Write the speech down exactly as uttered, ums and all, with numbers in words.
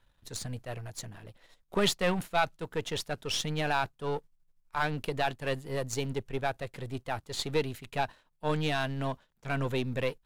sanitario nazionale. Questo è un fatto che ci è stato segnalato anche da altre aziende private accreditate, si verifica ogni anno tra novembre